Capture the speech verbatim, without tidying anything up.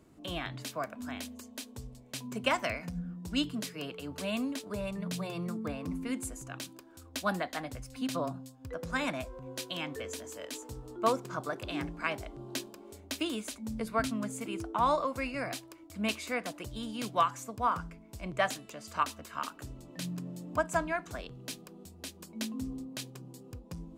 and for the planet. Together, we can create a win-win-win-win food system, one that benefits people, the planet, and businesses, both public and private. Feast is working with cities all over Europe to make sure that the E U walks the walk and doesn't just talk the talk. What's on your plate?